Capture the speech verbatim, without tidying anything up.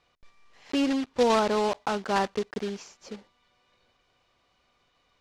фильм пуаро агаты кристи